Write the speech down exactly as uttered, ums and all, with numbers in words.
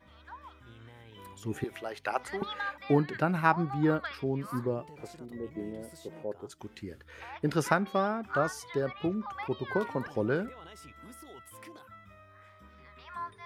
So viel vielleicht dazu. Und dann haben wir schon über verschiedene Dinge sofort diskutiert. Interessant war, dass der Punkt Protokollkontrolle